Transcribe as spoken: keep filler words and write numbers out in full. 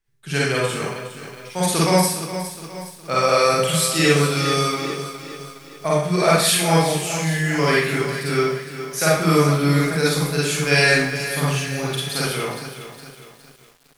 que j'aime bien sûr. Je pense, je pense, euh, tout ce qui est euh, un peu action, aventure, avec euh, c'est un peu de catastrophe naturelle, fin du monde, tout ça, tu vois.